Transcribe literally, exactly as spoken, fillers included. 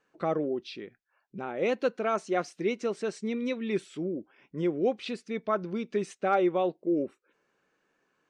Короче, на этот раз я встретился с ним не в лесу, не в обществе подвытой стаи волков.